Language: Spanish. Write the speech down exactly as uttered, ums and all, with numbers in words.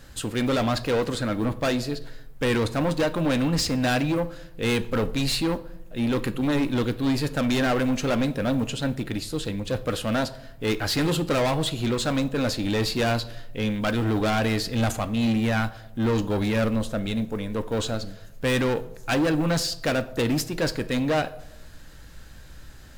sufriéndola más que otros en algunos países, pero estamos ya como en un escenario eh, propicio. Y lo que tú me, lo que tú dices también abre mucho la mente, ¿no? Hay muchos anticristos, hay muchas personas eh, haciendo su trabajo sigilosamente en las iglesias, en varios lugares, en la familia, los gobiernos también imponiendo cosas, pero hay algunas características que tenga